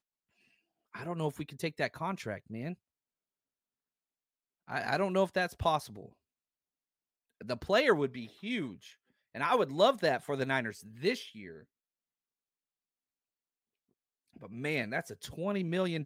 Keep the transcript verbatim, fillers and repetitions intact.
I don't know if we can take that contract, man. I, I don't know if that's possible. The player would be huge, and I would love that for the Niners this year. But, man, that's a twenty million